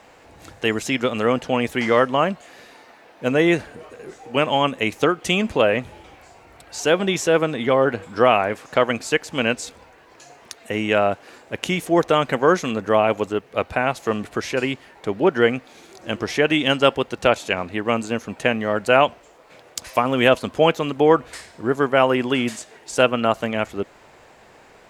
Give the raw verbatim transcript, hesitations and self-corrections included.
They received it on their own twenty-three-yard line, and they went on a thirteen-play, seventy-seven-yard drive covering six minutes. A, uh, a key fourth down conversion on the drive was a, a pass from Perschetti to Woodring, and Perschetti ends up with the touchdown. He runs in from ten yards out. Finally, we have some points on the board. River Valley leads seven nothing after the